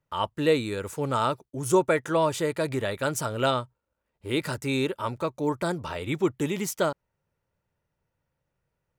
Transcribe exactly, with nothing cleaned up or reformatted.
आपल्या इयरफोनाक उजो पेटलो अशें एका गिरायकान सांगलां. हे खातीर आमकां कोर्टांत भायरी पडटलीं दिसता.